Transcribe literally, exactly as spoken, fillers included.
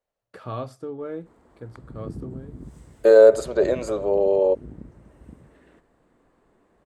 Castaway? Kennst du Castaway? Äh, das mit der Insel, wo